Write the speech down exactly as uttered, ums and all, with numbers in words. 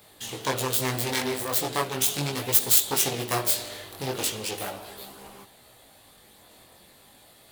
Tots els nens i nenes de la ciutat doncs, tinguin aquestes possibilitats d'educació musical.